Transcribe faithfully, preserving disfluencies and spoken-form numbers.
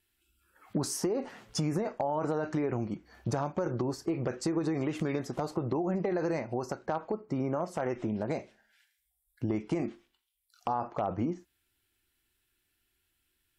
उससे चीजें और ज्यादा क्लियर होंगी। जहां पर दोस्त एक बच्चे को जो इंग्लिश मीडियम से था उसको दो घंटे लग रहे हैं, हो सकता है आपको तीन और साढ़े तीन लगे, लेकिन आपका भी